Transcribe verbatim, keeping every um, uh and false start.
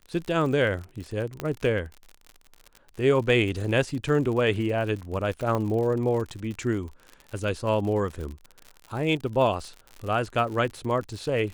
"Sit down there," he said, "right there." They obeyed, and as he turned away he added what I found more and more to be true as I saw more of him. "I ain't the boss, but I's got right smart to say